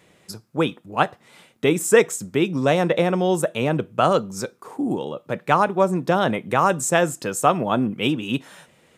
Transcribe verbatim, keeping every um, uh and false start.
Wait, what? Day six, big land animals and bugs. Cool, but God wasn't done. God says to someone, maybe,